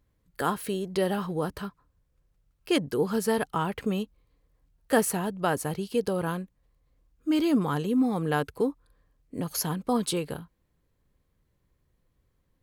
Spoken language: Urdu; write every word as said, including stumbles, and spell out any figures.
کافی ڈرا ہوا تھا کہ دو ہزار آٹھ میں کساد بازاری کے دوران میرے مالی معاملات کو نقصان پہنچے گا۔